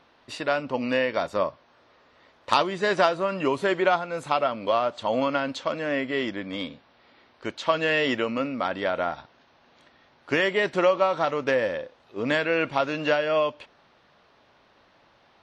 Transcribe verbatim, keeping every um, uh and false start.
시란 동네에 가서 다윗의 자손 요셉이라 하는 사람과 정혼한 처녀에게 이르니 그 처녀의 이름은 마리아라. 그에게 들어가 가로되 은혜를 받은 자여